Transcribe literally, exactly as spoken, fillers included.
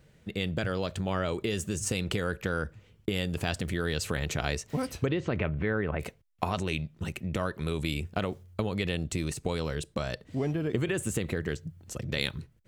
in Better Luck Tomorrow is the same character in the Fast and Furious franchise. What? But it's like a very like oddly like dark movie. I don't I won't get into spoilers, but when did it if it is the same character, it's like damn.